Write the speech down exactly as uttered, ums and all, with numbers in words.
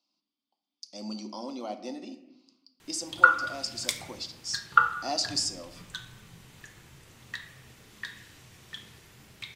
And when you own your identity, it's important to ask yourself questions. Ask yourself,